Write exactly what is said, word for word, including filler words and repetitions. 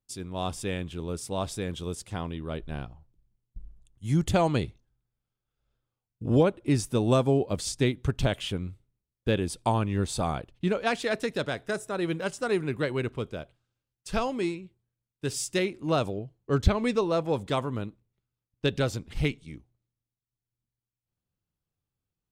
in Los Angeles, Los Angeles County right now. You tell me, what is the level of state protection that is on your side? You know, actually, I take that back. That's not even that's not even a great way to put that. Tell me the state level, or tell me the level of government that doesn't hate you.